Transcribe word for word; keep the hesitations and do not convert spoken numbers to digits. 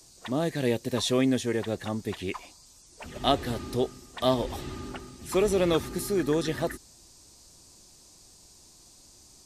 前からやってた勝因の省略は完璧。赤と青、それぞれの複数同時発